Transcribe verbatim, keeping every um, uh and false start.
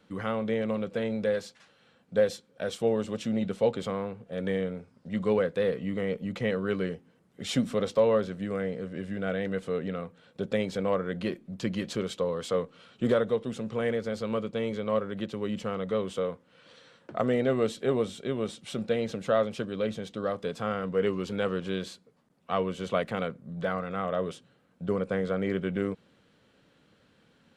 You hound in on the thing that's that's as far as what you need to focus on, and then you go at that. You can't you can't really shoot for the stars if you ain't if, if you're not aiming for, you know, the things in order to get to get to the stars. So you got to go through some planets and some other things in order to get to where you're trying to go. So I mean, it was it was it was some things, some trials and tribulations throughout that time, but it was never just I was just like kind of down and out. I was doing the things I needed to do.